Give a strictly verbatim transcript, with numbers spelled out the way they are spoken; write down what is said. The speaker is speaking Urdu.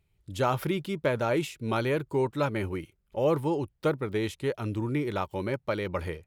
جعفری کی پیدائش ملیرکوٹلا میں ہوئی اور وہ اتر پردیش کے اندرونی علاقوں میں پلے بڑھے۔